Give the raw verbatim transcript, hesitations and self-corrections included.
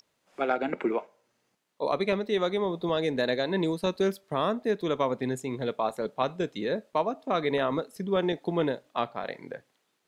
බලාගන්න පුළුවන්. අපි කැමති ඒ වගේම ඔබතුමාගෙන් දැනගන්න නිව් සවුත් වේල්ස් ප්‍රාන්තය තුල පවතින සිංහල පාසල් පද්ධතිය පවත්වාගෙන යාම සිදුවන්නේ කුමන ආකාරයෙන්ද?